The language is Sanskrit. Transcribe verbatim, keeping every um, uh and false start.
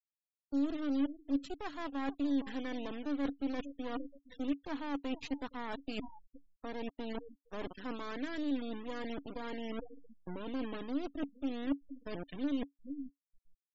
पूर्वम् उचितः वाटी धनं मन्दवर्तुलस्य शुल्कः अपेक्षितः आसीत्, परन्तु वर्धमानानि मूल्यानि इदानीं मम मनोतृप्तिं वर्धयन्ति।